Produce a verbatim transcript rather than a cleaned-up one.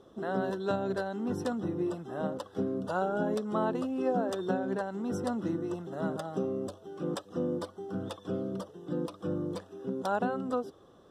Es la gran misión divina. Ay, María es la gran misión divina. Harán dos